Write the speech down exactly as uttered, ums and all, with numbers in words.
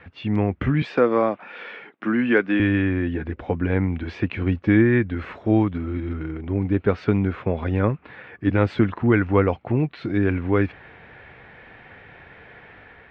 Effectivement, plus ça va, plus il y a des, il y a des problèmes de sécurité, de fraude, euh, donc des personnes ne font rien, et d'un seul coup elles voient leur compte et elles voient